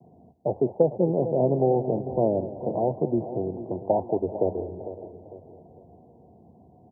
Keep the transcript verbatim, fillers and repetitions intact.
A succession of animals and plants can also be seen from fossil discoveries.